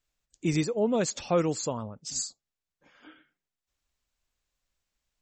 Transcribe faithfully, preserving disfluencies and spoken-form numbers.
is, is almost total silence.